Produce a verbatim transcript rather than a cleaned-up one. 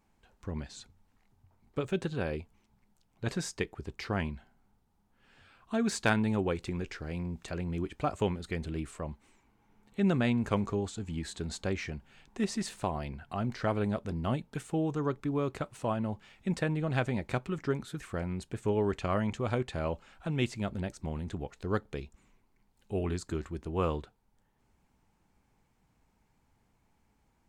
Promise. But for today, let us stick with the train. I was standing awaiting the train telling me which platform it was going to leave from. In the main concourse of Euston Station. This is fine. I'm travelling up the night before the Rugby World Cup final, intending on having a couple of drinks with friends before retiring to a hotel and meeting up the next morning to watch the rugby. All is good with the world.